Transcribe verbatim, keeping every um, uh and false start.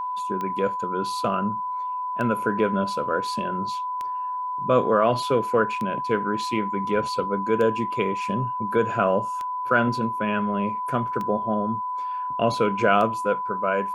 through the gift of his Son and the forgiveness of our sins. But we're also fortunate to have received the gifts of a good education, good health, friends and family, comfortable home, also jobs that provide